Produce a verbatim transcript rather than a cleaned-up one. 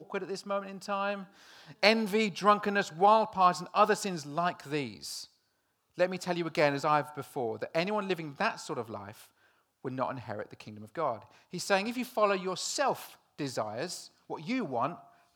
awkward at this moment in time. Envy, drunkenness, wild parties, and other sins like these. Let me tell you again, as I have before, that anyone living that sort of life will not inherit the kingdom of God. He's saying if you follow your self-desires, what you want,